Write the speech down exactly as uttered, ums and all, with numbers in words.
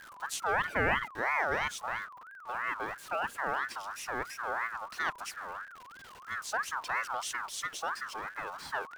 And sometimes we see six inches window, so